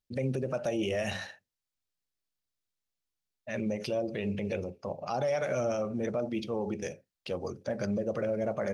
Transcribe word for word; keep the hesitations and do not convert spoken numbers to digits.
Painting तुझे पता ही है। नेक्स्ट लेवल पेंटिंग कर सकता हूँ। अरे यार, अ, मेरे पास बीच में वो भी थे, क्या बोलते हैं, गंदे कपड़े वगैरह पड़े